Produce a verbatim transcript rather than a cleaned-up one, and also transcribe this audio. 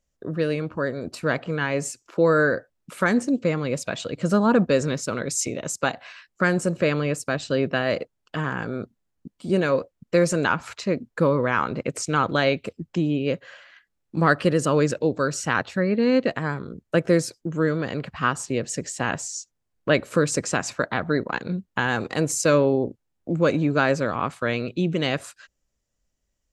really important to recognize for friends and family, especially because a lot of business owners see this, but friends and family, especially, that, um, you know, there's enough to go around. It's not like the market is always oversaturated. Um, like there's room and capacity of success, like for success for everyone. Um, and so what you guys are offering, even if